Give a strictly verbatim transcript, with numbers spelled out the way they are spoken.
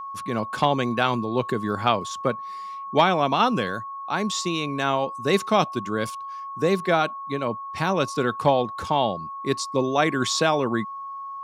you know, calming down the look of your house. But while I'm on there, I'm seeing now they've caught the drift. They've got, you know, pallets that are called Calm. It's the lighter salary